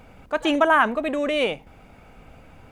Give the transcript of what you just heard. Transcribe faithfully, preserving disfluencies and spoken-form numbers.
ก็จริงปะล่ะมึงก็ไปดูดิ